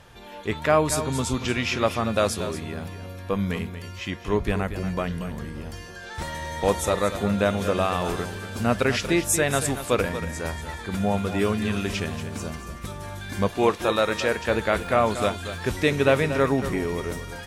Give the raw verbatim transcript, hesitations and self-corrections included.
e causa che mi suggerisce la fantasia, per me c'è proprio una compagnoia. Posso raccontare una Laura, una tristezza e una sofferenza, che muove di ogni licenza. Mi porta alla ricerca di qualcosa che tengo da vendere a rubiore,